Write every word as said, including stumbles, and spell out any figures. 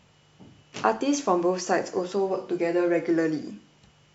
artists from both sides also work together regularly